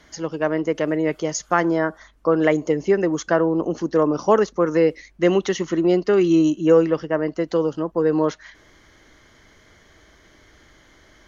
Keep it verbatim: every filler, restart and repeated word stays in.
lógicamente, que han venido aquí a España con la intención de buscar un, un futuro mejor después de, de mucho sufrimiento y, y hoy, lógicamente, todos, ¿no?, podemos